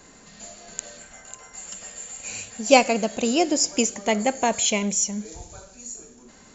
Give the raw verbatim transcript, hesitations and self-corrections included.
я когда приеду списка тогда пообщаемся